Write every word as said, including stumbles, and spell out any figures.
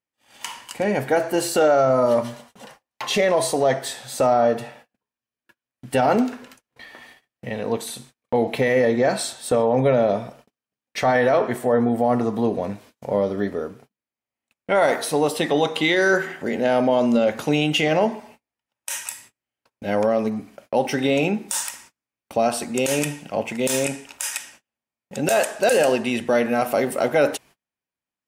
Okay, I've got this uh, channel select side done, and it looks okay, I guess. So I'm gonna try it out before I move on to the blue one, or the reverb. Alright, so let's take a look here. Right now I'm on the clean channel. Now we're on the ultra gain, classic gain, ultra gain. And that, that L E D is bright enough. I've, I've got a